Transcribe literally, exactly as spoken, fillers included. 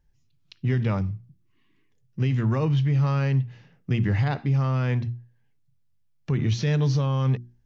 You're done. Leave your robes behind. Leave your hat behind. Put your sandals on.